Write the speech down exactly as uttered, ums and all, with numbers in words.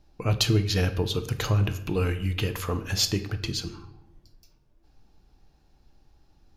are two examples of the kind of blur you get from astigmatism.